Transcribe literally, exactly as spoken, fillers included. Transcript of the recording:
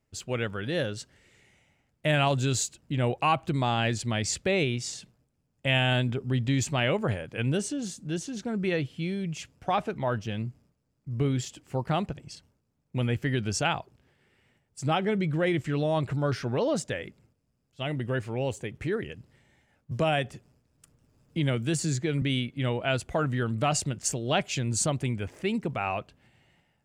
whatever it is, and I'll just, you know, optimize my space and reduce my overhead. And this is this is going to be a huge profit margin boost for companies when they figure this out. It's not going to be great if you're long commercial real estate. It's not going to be great for real estate, period. But, you know, this is going to be, you know, as part of your investment selection, something to think about.